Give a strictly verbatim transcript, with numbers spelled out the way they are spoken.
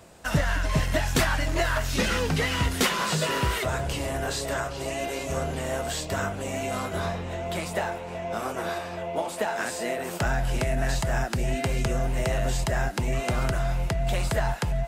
That's not enough. You can't stop me. Why can't I stop me? You'll never stop me. Oh no, can't stop. Oh no, won't stop. I said if I cannot stop me, then you'll never stop me. Oh no, can't stop.